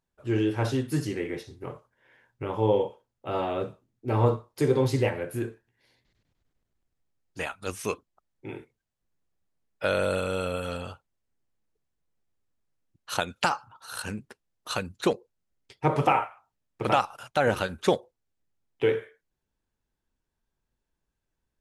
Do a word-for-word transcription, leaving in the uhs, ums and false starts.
就是它是自己的一个形状，然后呃，然后这个东西两个字，两个字。嗯，呃，很大，很很重。它不大不大，不大，但是嗯，很重。对，